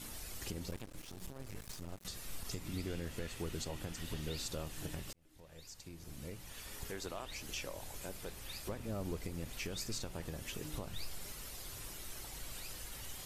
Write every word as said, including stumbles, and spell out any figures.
games I can actually play. It's not taking me to an interface where there's all kinds of Windows stuff and I can't play. It's teasing me. There's an option to show all of that, but right now I'm looking at just the stuff I can actually play.